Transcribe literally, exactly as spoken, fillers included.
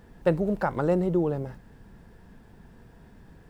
เป็นผู้กำกับมาเล่นให้ดูเลยมา